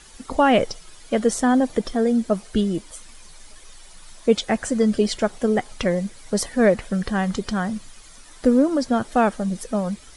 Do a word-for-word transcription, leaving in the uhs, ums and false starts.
Quiet, yet the sound of the telling of beads, which accidentally struck the lectern, was heard from time to time. The room was not far from his own,